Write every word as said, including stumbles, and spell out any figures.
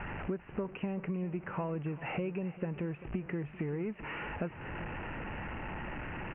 with Spokane Community College's Hagen Center Speaker Series. As